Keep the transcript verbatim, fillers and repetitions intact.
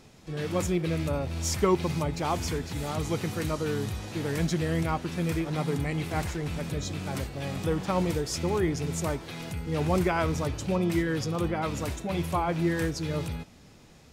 You know, it wasn't even in the scope of my job search. You know, I was looking for another either engineering opportunity, another manufacturing technician kind of thing. They were telling me their stories, and it's like, you know, one guy was like twenty years, another guy was like twenty-five years, you know.